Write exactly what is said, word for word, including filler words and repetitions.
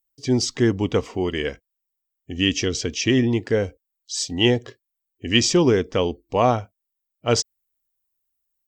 рождественская бутафория. Вечер сочельника, снег, веселая толпа,